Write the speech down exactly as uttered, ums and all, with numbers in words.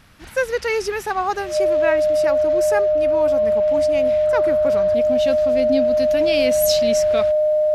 Zazwyczaj jeździmy samochodem, dzisiaj wybraliśmy się autobusem, nie było żadnych opóźnień, całkiem w porządku. Jak ma się odpowiednie buty, to nie jest ślisko.